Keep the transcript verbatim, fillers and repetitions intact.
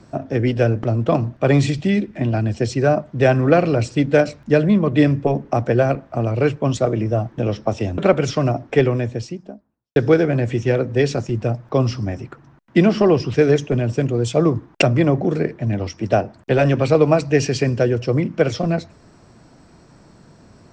evita el plantón, para insistir en la necesidad de anular las citas y al mismo tiempo apelar a la responsabilidad de los pacientes. Otra persona que lo necesita se puede beneficiar de esa cita con su médico. Y no solo sucede esto en el centro de salud, también ocurre en el hospital. El año pasado más de sesenta y ocho mil personas